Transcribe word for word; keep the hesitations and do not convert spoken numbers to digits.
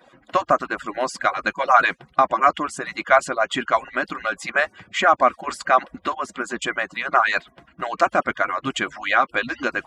Tot atât de frumos ca la decolare. Aparatul se ridicase la circa un metru înălțime și a parcurs cam douăsprezece metri în aer. Noutatea pe care o aduce Vuia, pe lângă